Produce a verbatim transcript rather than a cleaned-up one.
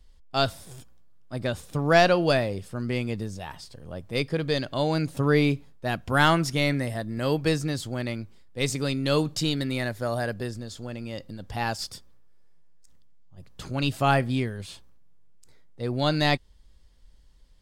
a th- like a thread away from being a disaster. Like they could have been oh and three. That Browns game, they had no business winning. Basically, no team in the N F L had a business winning it in the past like twenty-five years. They won that